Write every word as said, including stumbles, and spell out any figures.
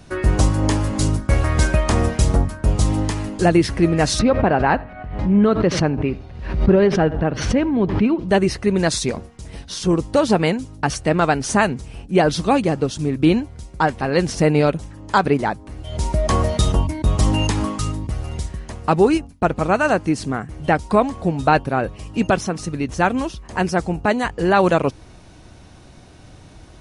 La discriminació per edat no té sentit, però és el tercer motiu de discriminació. Sortosament estem avançant i els Goya dos mil vint, el talent sènior ha brillat. Avui, per parlar d'edatisme, de com combatre'l i per sensibilitzar-nos, ens acompanya Laura Rossell.